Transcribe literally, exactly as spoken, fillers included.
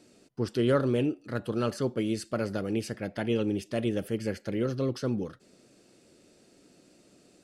Posteriorment retornà al seu país per esdevenir secretari del Ministeri d'Afers Exteriors de Luxemburg.